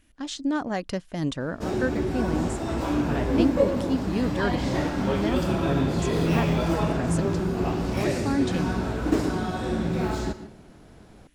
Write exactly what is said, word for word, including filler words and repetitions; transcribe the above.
I should not like to offend her or hurt her feelings, but I think we'll keep you dirty and that is a matter for the present. Lord Farnching.